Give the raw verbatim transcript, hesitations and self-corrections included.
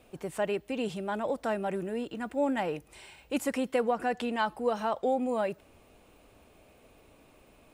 I te whare pirihi mana o Taumarunui ina pōnei. I tuki te waka ki ngā kuaha o mua i